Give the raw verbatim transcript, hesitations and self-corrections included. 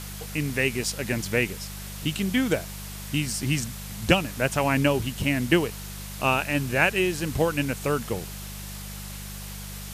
in Vegas against Vegas. He can do that. He's he's done it. That's how I know he can do it. Uh, and that is important in the third goal.